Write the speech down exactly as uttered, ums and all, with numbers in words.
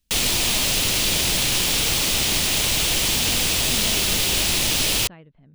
Sight of him.